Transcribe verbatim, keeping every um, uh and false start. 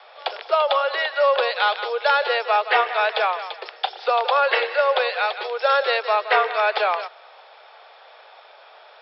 I could never conquer Jah. Some a little way I could never conquer Jah.